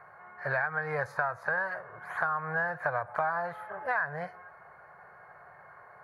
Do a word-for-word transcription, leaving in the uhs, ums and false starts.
العملية السادسة الثامنة ثلاثة عشر يعني